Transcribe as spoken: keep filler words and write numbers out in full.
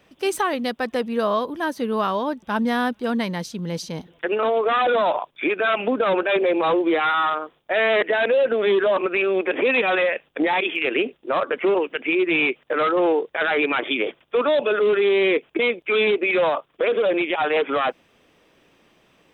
ကိစ္စတွေနဲ့ပတ်သက်ပြီးတော့ဦးလှဆွေတို့ကရောဗာများပြောနိုင်တာရှိမလဲရှင်ကျွန်တော်ကတော့ရေတံမှုတော်မတိုက်နိုင်ပါဘူးဗျာအဲတန်တဲ့လူတွေတော့မသိဘူးတထေးတွေကလည်းအများကြီးရှိတယ်လေနော်တချို့တထေးတွေကျွန်တော်တို့တခါကြီးမှရှိတယ်သူတို့ဘယ်လိုတွေပြင်းကျွေးပြီးတော့ဘယ်ဆိုနေကြလဲဆိုတာ